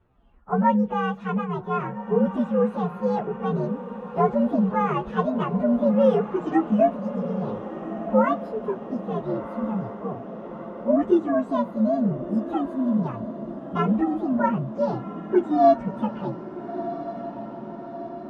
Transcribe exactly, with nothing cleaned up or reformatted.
어머니가 사망하자 오십오 세의 오빠는 여동생과 다른 남동생을 호주로 불러들이기 위해 보안 친척 비자를 신청했고 오십오 세는 이천십육 년 남동생과 함께 호주에 도착하였다.